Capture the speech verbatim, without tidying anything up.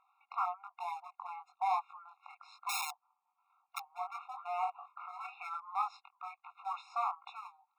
Time the ball would glance off from the fixed skull. The wonderful man of curly hair must break before some, too.